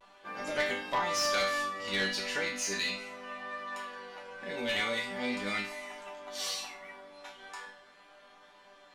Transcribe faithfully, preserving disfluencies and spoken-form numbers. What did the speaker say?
I buy stuff here to Trade City. Hey Winnie, how you doing?